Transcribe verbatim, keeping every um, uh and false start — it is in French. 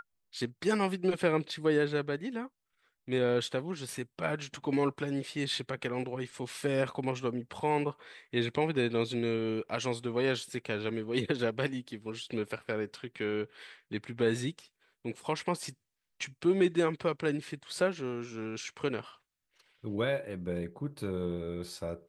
J'ai bien envie de me faire un petit voyage à Bali là, mais euh, je t'avoue, je sais pas du tout comment le planifier, je sais pas quel endroit il faut faire, comment je dois m'y prendre, et j'ai pas envie d'aller dans une euh, agence de voyage, tu sais, qui a jamais voyagé à Bali, qui vont juste me faire faire les trucs euh, les plus basiques. Donc franchement, si tu peux m'aider un peu à planifier tout ça, je, je, je suis preneur. Ouais, eh ben écoute, euh, ça